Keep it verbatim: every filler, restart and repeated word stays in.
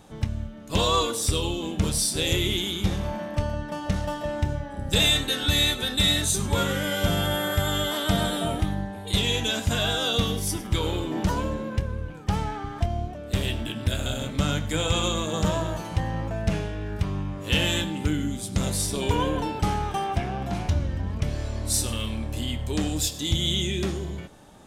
Poor soul was saved, then to live in this world in a house of gold, and deny my God and lose my soul. Some people steal